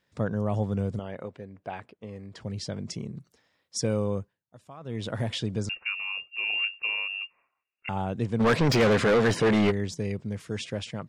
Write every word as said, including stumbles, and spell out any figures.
partner Rahul Vinod and I opened back in twenty seventeen. So our fathers are actually business. Uh, they've been working together for over thirty years. They opened their first restaurant